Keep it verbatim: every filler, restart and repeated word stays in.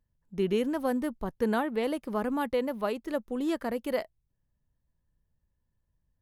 திடீர்னு வந்து பத்து நாள் வேலைக்கு வரமாட்டேன்னு வயித்துல புளிய கரைக்கிற.